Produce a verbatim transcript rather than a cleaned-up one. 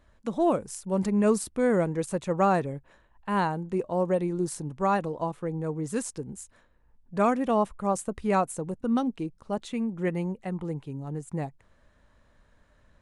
The horse, wanting no spur under such a rider, and the already loosened bridle offering no resistance, darted off across the piazza with the monkey clutching, grinning, and blinking on his neck.